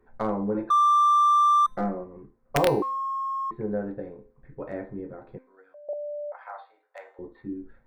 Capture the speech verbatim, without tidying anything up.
Um, when it um oh, this is another thing people ask me about Kim Burrell, how she's able to